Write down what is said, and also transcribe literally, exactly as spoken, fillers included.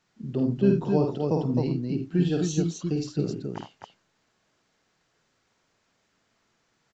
dont deux grottes ornées et plusieurs sites préhistoriques.